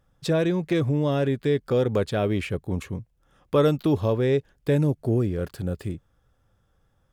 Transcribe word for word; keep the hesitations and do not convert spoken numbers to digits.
વિચાર્યું કે હું આ રીતે કર બચાવી શકું છું, પરંતુ હવે તેનો કોઈ અર્થ નથી.